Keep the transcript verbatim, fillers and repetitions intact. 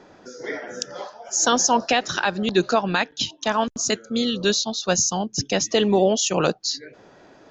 cinq cent quatre avenue de Cormac, quarante-sept mille deux cent soixante Castelmoron-sur-Lot